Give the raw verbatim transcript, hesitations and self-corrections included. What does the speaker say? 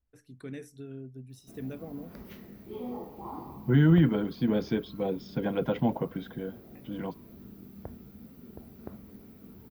parce qu'ils connaissent de, de- du système d'avant, non? Oui, oui, bah aussi, bah, c'est, bah, ça vient de l'attachement, quoi, plus que plus du lance.